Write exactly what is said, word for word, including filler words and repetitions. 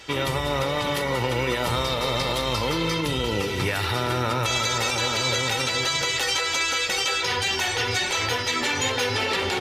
यहाँ हूँ यहाँ हूँ यहाँ।